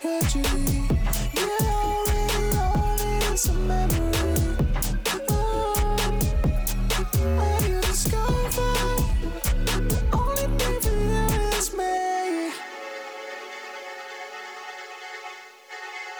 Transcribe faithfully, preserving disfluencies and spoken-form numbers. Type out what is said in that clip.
tragedy. Get all in, all in some memory. Oh, I hear the sky fly. The only thing for you is me.